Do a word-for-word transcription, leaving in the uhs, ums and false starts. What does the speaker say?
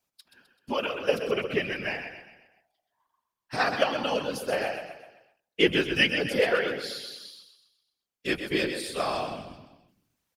Put a, let's put a pin in that. Have y'all noticed that if it's dignitaries, if it's um,